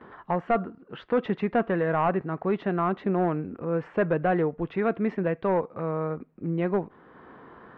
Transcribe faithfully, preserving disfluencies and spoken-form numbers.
Ali sad, što će čitatelj raditi, na koji će način on uh, sebe dalje upućivati, mislim da je to uh, njegov